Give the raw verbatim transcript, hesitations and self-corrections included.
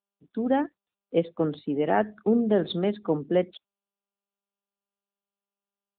lectura és considerat un dels més complets